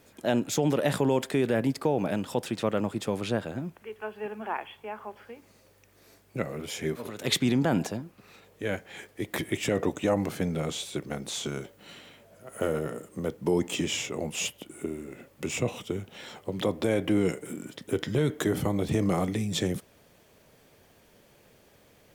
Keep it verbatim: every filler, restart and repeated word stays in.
En zonder echoloot kun je daar niet komen. En Godfried wou daar nog iets over zeggen, hè? Dit was Willem Ruijs. Ja, Godfried? Ja, dat is heel... Over het experiment, hè? Ja, ik, ik zou het ook jammer vinden als de mensen uh, met bootjes ons uh, bezochten. Omdat daardoor het leuke van het helemaal alleen zijn